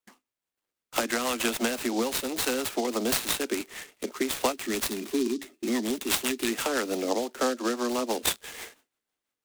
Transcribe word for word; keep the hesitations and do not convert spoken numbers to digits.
Hydrologist Matthew Wilson says for the Mississippi, increased flood threats include normal to slightly higher than normal current river levels.